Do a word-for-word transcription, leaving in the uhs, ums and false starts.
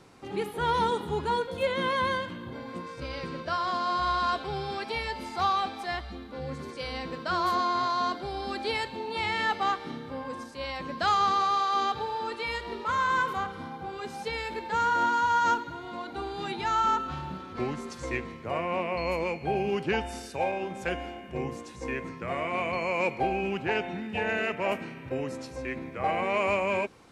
Писал в уголке. Всегда будет солнце, пусть всегда будет небо, пусть всегда будет мама, пусть всегда буду я. Пусть всегда будет солнце, пусть всегда будет небо, пусть всегда